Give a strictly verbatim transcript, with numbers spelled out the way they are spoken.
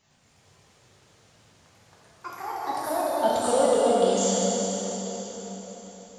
открой два гис